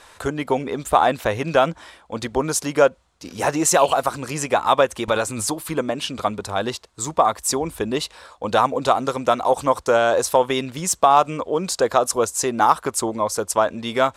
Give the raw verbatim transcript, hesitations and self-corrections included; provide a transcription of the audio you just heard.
Kündigungen im Verein verhindern. Und die Bundesliga, die, ja, die ist ja auch einfach ein riesiger Arbeitgeber. Da sind so viele Menschen dran beteiligt. Super Aktion, finde ich. Und da haben unter anderem dann auch noch der S V W in Wiesbaden und der Karlsruher S C nachgezogen aus der zweiten Liga.